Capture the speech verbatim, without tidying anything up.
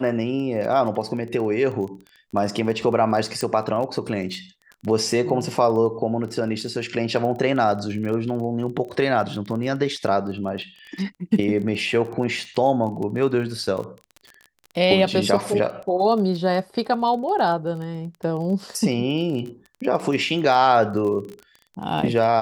não é nem, ah, não posso cometer o erro, mas quem vai te cobrar mais do que seu patrão é o seu cliente. Você, como você falou, como nutricionista, seus clientes já vão treinados. Os meus não vão nem um pouco treinados, não estão nem adestrados, mas que mexeu com o estômago, meu Deus do céu. É, e a pessoa já, com já... fome já fica mal-humorada, né? Então. Sim, já fui xingado, Ai. já